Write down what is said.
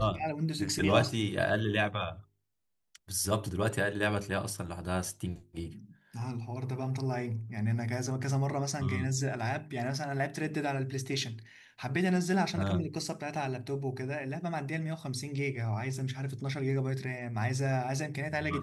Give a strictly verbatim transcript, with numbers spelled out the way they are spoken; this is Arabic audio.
اه على ويندوز اكس بي اصلا. دلوقتي اقل لعبه، بالظبط دلوقتي اقل لعبه تلاقيها اصلا لوحدها ستين جيجا. اه الحوار ده بقى مطلع عيني، يعني انا كذا كذا مره مثلا جاي امم انزل العاب، يعني مثلا انا لعبت ريد ديد على البلاي ستيشن، حبيت انزلها عشان اكمل اه القصه بتاعتها على اللابتوب وكده، اللعبه معديه ال مية وخمسين جيجا، وعايزه مش عارف اتناشر جيجا بايت رام، عايزه عايزه امكانيات عاليه جدا.